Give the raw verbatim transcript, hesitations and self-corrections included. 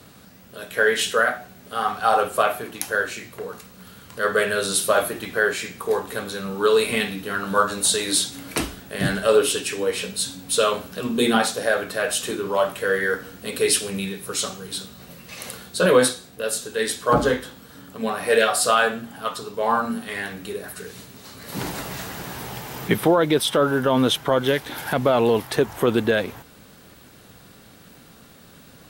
uh, carry strap um, out of five fifty parachute cord. Everybody knows this five fifty parachute cord comes in really handy during emergencies and other situations. So it'll be nice to have attached to the rod carrier in case we need it for some reason. So anyways, that's today's project. I'm going to head outside, out to the barn, and get after it. Before I get started on this project, how about a little tip for the day?